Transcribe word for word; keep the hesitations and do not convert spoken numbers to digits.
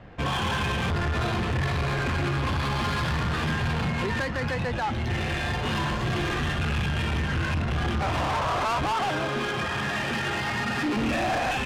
いたいたいたいたいた。